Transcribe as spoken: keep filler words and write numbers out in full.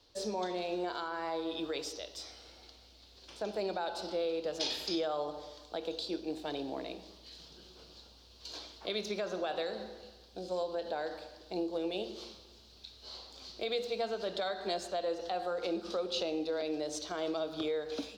This morning, I erased it. Something about today doesn't feel like a cute and funny morning. Maybe it's because the weather is a little bit dark and gloomy. Maybe it's because of the darkness that is ever encroaching during this time of year.